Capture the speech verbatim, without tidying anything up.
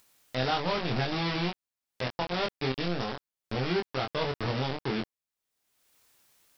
এলাহৰ নিহানি এসময়ত কেইদিনমান ময়ো প্ৰাতঃ ভ্ৰমণ কৰি